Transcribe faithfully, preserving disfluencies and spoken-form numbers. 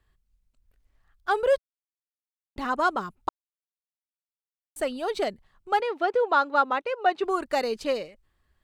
અમૃતસરના ઢાબામાં પાણીનું સંયોજન મને વધુ માંગવા માટે મજબૂર કરે છે.